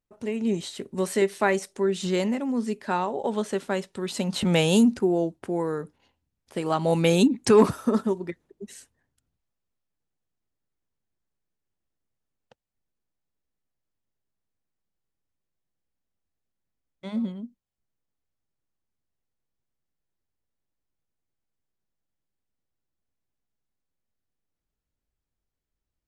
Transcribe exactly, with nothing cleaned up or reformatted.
Playlist, você faz por gênero musical ou você faz por sentimento ou por, sei lá, momento? Lugares? Uhum.